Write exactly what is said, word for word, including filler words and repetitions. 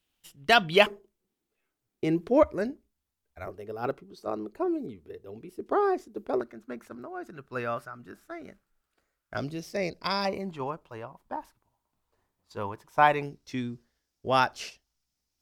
W in Portland. I don't think a lot of people saw them coming. You don't be surprised if the Pelicans make some noise in the playoffs. I'm just saying. I'm just saying. I enjoy playoff basketball. So it's exciting to watch